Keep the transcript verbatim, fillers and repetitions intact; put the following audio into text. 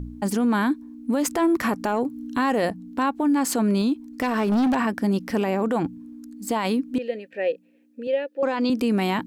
लाद्रुमा western घाटआव आरो पापनासमनि गाहायनि बाहागोनि खोलायाव दं, जाय बिलोनिफ्राय मीरापरानी दैमाया